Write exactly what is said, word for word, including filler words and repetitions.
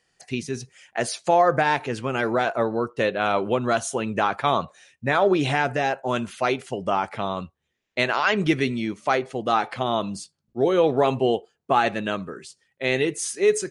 pieces as far back as when I re- or worked at uh, one wrestling dot com. Now we have that on Fightful dot com, and I'm giving you Fightful dot com's Royal Rumble by the numbers. And it's it's a